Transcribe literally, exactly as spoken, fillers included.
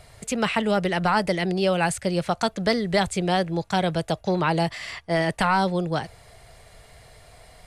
يتم حلها بالأبعاد الأمنية والعسكرية فقط، بل باعتماد مقاربة تقوم على تعاون و